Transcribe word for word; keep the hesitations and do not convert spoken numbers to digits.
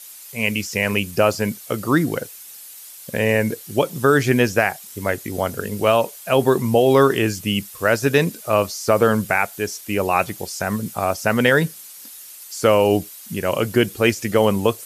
Andy Stanley doesn't agree with. And what version is that, you might be wondering? Well, Albert Mohler is the president of Southern Baptist Theological Sem- uh, Seminary. So, you know, a good place to go and look